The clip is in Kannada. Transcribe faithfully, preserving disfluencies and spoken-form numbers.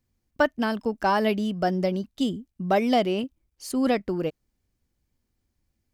ಇಪ್ಪತ್ನಾಲ್ಕು ಕಾಲಡಿ ಬಂದಣಿಕ್ಕಿ ಬಳ್ಳರೆ ಸೂರಟೂರೆ